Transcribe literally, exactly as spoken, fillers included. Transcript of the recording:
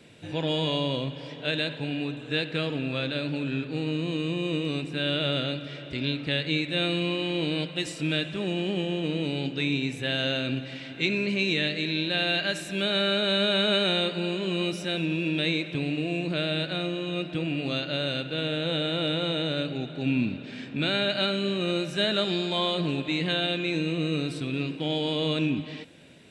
أخرى ألكم الذكر وله الأنثى تلك إذا قسمة ضيزى إن هي إلا أسماء سميتموها أنتم وآباؤكم ما أنزل الله بها من سلطان